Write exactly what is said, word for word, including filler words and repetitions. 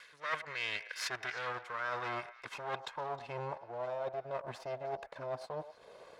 "Love me," said the Earl drily, "if you had told him why I did not receive you at the castle.